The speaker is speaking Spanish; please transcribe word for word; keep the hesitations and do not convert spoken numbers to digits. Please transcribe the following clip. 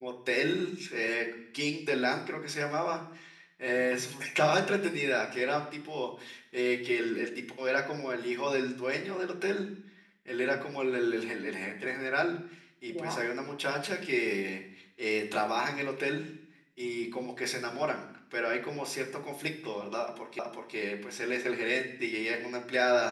Motel eh, King de Lamb, creo que se llamaba. Eh, es- estaba entretenida, que era tipo, eh, que el, el tipo era como el hijo del dueño del hotel, él era como el, el, el- el gerente general, y pues Ya. había una muchacha que eh, trabaja en el hotel y como que se enamoran, pero hay como cierto conflicto, ¿verdad? Porque, porque pues él es el gerente y ella es una empleada